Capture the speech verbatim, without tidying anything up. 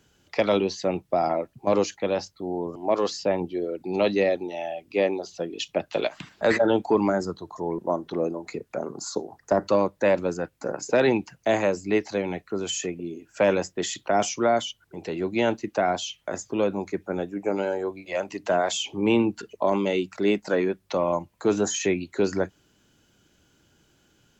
Kerelőszent Pál, Maroskeresztúr, Marosszentgyörgy, Nagyernye, Gernyaszeg és Petele. Ezen önkormányzatokról van tulajdonképpen szó. Tehát a tervezet szerint ehhez létrejön egy közösségi fejlesztési társulás, mint egy jogi entitás. Ez tulajdonképpen egy ugyanolyan jogi entitás, mint amelyik létrejött a közösségi közlekedés